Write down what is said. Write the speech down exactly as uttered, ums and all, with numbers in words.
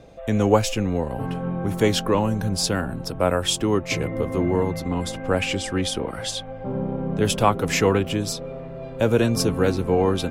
In the Western world, we face growing concerns about our stewardship of the world's most precious resource. There's talk of shortages, evidence of reservoirs and